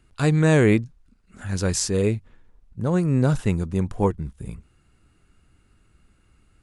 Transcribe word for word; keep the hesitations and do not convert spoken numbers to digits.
I married, as I say, knowing nothing of the important thing.